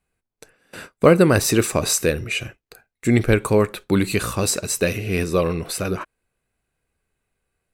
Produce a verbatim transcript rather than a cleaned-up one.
وارد مسیر فاستر میشن. جونیپر کورت بلوکی خاص از دهه هزار و نهصد